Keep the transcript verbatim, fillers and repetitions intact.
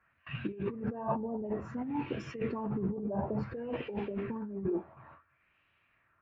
Le boulevard Mohamed cinq s'étend du boulevard Pasteur au rond-point Neuilly.